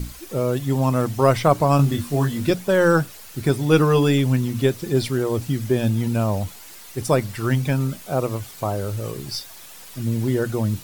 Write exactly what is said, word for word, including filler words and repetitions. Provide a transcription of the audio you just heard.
uh, you want to brush up on before you get there, because literally when you get to Israel, if you've been, you know, it's like drinking out of a fire hose. I mean, we are going